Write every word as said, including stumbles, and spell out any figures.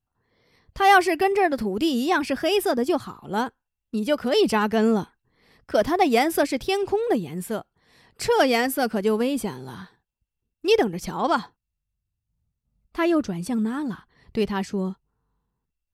它要是跟这儿的土地一样是黑色的就好了，你就可以扎根了。可它的颜色是天空的颜色，这颜色可就危险了。你等着瞧吧。他又转向娜拉，对他说：